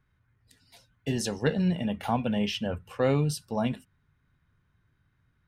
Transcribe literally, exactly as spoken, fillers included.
It is written in a combination of prose, blank